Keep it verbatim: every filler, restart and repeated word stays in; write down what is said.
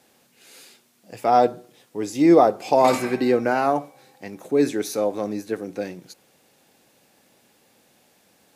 If I was you, I'd pause the video now and quiz yourselves on these different things.